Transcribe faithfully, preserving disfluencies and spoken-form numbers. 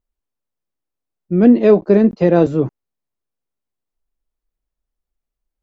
Min ew kirin terazo.